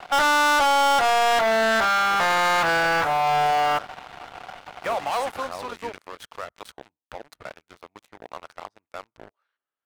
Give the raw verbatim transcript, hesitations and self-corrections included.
Ja, Marvel films sowieso. Voor scrap, dat is gewoon bandwerk, dus dat moet je gewoon aan een gaaf tempo